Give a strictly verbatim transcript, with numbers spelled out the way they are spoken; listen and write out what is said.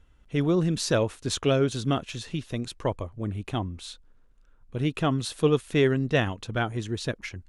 He will himself disclose as much as he thinks proper when he comes, but he comes full of fear and doubt about his reception.